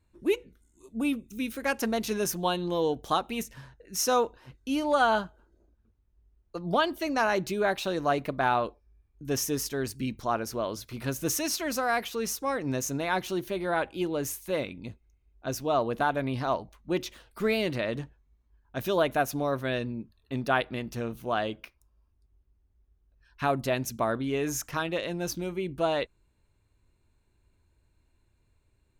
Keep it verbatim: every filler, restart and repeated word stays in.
we we we forgot to mention this one little plot piece. So Hila, one thing that I do actually like about the sisters B plot as well is because the sisters are actually smart in this, and they actually figure out Hila's thing as well without any help, which, granted, I feel like that's more of an indictment of like how dense Barbie is kind of in this movie, but